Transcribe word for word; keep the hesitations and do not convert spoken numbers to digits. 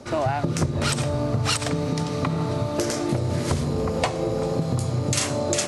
So ang